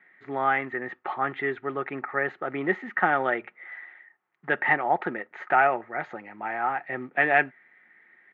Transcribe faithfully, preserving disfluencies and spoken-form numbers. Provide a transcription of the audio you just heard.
lines and his punches were looking crisp. I mean, this is kind of like the penultimate style of wrestling in my eye. And, and, and